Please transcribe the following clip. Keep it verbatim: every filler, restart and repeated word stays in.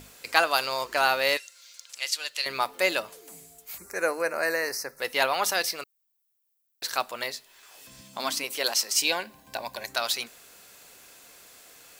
calva, no cada vez él suele tener más pelo. Pero bueno, él es especial. Vamos a ver si no es japonés. Vamos a iniciar la sesión. Estamos conectados sin...